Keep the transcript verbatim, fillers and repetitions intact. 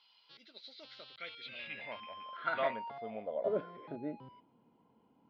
いつもそそくさと帰ってしまうんで。まあまあまあラーメンってそういうもんだから。